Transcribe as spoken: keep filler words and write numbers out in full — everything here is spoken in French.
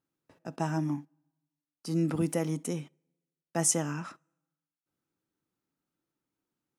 apparemment, d'une brutalité pas si rare.